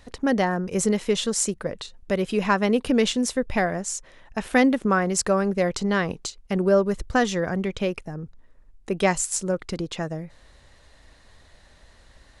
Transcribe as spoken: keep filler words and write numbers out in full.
Madame is an official secret, but if you have any commissions for Paris, a friend of mine is going there tonight, and will with pleasure undertake them." The guests looked at each other.